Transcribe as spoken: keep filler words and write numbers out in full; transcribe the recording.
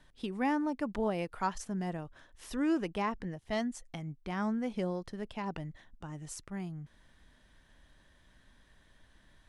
He ran like a boy across the meadow, through the gap in the fence, and down the hill to the cabin by the spring.